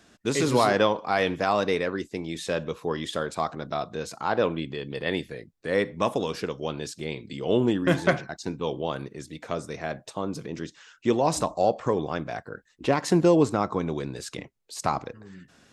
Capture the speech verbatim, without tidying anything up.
This it's is why I don't, I invalidate everything you said before you started talking about this. I don't need to admit anything. They Buffalo should have won this game. The only reason Jacksonville won is because they had tons of injuries. You lost an all-pro linebacker. Jacksonville was not going to win this game. Stop it.